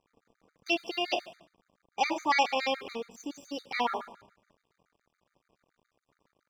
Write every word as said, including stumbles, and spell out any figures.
G T A, S I M and C C L.